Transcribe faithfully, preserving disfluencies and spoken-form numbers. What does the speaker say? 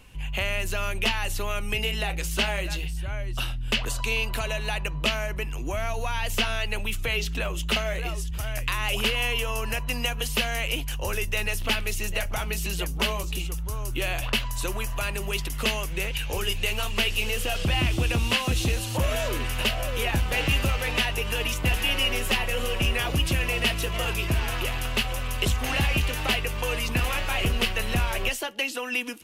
Hands on God, so I'm in it like a surgeon. Uh, the skin color like the bourbon. Worldwide sign and we face closed curtains. I hear you, nothing ever certain. Only thing that's promises, that promises are broken. Yeah, so we finding ways to cope there. Only thing I'm breaking is her back with emotions. Woo! Yeah, baby go bring out the goodie. Stuck it in inside the hoodie. Now we turning out your boogie. Yeah, it's cool, I used to fight the bullies. Now I'm fighting with the law. I guess some things don't leave you